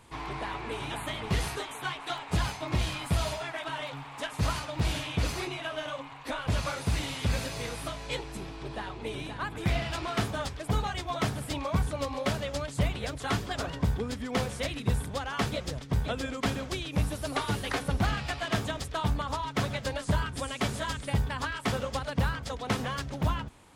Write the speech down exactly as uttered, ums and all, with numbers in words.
About me, I said this looks like a job for me, so everybody just follow me, cause we need a little controversy, cause it feels so empty without me. I've created a monster, cause nobody wants to see Marshall no more. They want shady, I'm chopped liver. Well, if you want shady, this is what I'll give you. A little bit of weed mixed with some hard liquor, some vodka that'll jumpstart my heart quicker than a shock when I get shocked at the hospital by the doctor when I'm not cooperating.